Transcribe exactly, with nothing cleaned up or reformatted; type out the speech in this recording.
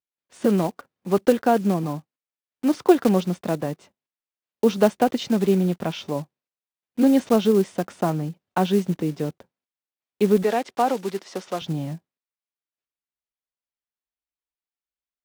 Сынок, вот только одно «но». Ну сколько можно страдать? Уж достаточно времени прошло. Ну не сложилось с Оксаной, а жизнь-то идет. И выбирать пару будет все сложнее.